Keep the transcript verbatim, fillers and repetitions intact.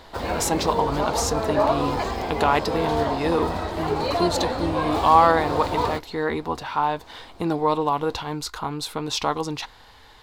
A central element of simply being a guide to the younger you and clues to who you are and what impact you're able to have in the world a lot of the times comes from the struggles and challenges